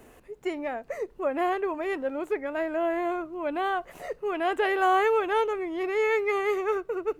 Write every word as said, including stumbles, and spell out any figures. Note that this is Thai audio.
จริงอ่ะหัวหน้าดูไม่เห็นจะรู้สึกอะไรเลยอ่ะหัวหน้าหัวหน้าใจร้ายหัวหน้าทำอย่างนี้ได้ยังไง